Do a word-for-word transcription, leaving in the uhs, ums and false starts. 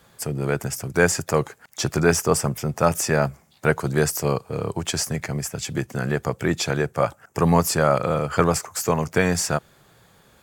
devetnaestog desetog četrdeset osam prezentacija, preko dvjesto uh, učesnika. Mislim da će biti jedna lijepa priča, lijepa promocija uh, hrvatskog stolnog tenisa.